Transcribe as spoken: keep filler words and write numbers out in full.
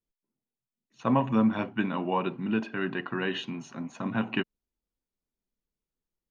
Some of them have been awarded military decorations and some have given